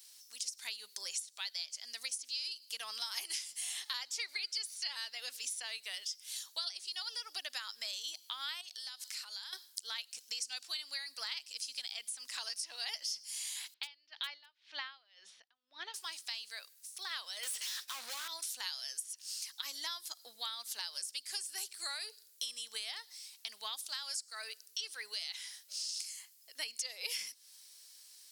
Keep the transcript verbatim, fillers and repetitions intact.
we just pray you're blessed by that. And the rest of you, get online uh, to register. That would be so good. Well, if you know a little bit about me, I love colour. Like, there's no point in wearing black if you can add some colour to it. And I love flowers. One of my favourite flowers are wildflowers. I love wildflowers because they grow anywhere, and wildflowers grow everywhere. They do.